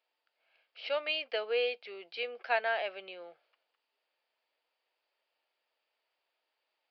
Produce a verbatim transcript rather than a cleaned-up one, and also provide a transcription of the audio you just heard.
Show me the way to Gymkhana Avenue.